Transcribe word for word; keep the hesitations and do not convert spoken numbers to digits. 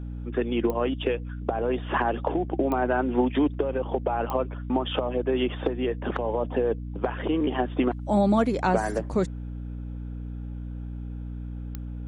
نیروهایی که برای سرکوب اومدن وجود داره. خب به هر حال ما شاهد یک سری اتفاقات وخیمی هستیم. آماری از بله.